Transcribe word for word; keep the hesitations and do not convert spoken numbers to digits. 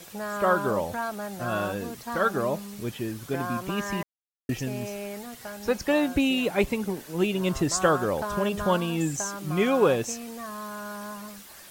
Stargirl. Uh, Stargirl, which is going to be D C Vision's. So it's going to be, I think, leading into Stargirl, twenty twenty's newest